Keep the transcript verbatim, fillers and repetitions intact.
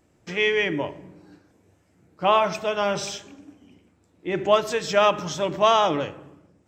živimo. Kao što nas je podsjeća apostol Pavle